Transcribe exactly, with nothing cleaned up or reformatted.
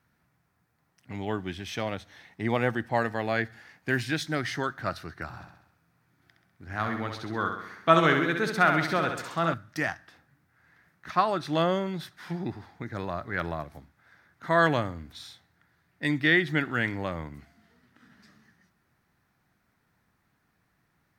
And the Lord was just showing us, He wanted every part of our life. There's just no shortcuts with God, with how He wants to work. By the way, at this time, we still had a ton of debt. College loans, whew, we got a lot. We had a lot of them. Car loans, engagement ring loan.